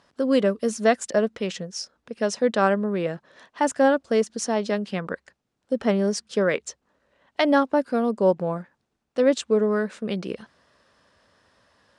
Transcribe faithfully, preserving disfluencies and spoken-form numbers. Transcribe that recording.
The widow is vexed out of patience because her daughter Maria has got a place beside young Cambric, the penniless curate, and not by Colonel Goldmore, the rich widower from India.